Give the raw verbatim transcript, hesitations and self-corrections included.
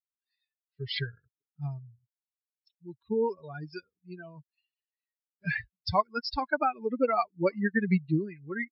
for sure. Um, well, cool, Eliza. You know, talk. Let's talk about a little bit about what you're going to be doing. What are you,